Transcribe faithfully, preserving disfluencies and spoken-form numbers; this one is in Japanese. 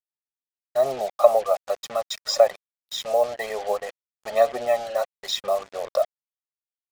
何もかもがたちまち腐り、指紋で汚れ、ぐにゃぐにゃになってしまうようだ。